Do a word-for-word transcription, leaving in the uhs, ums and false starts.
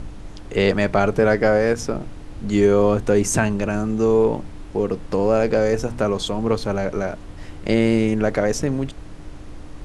eh, me parte la cabeza, yo estoy sangrando por toda la cabeza hasta los hombros, o sea, la, la- en la cabeza hay mucho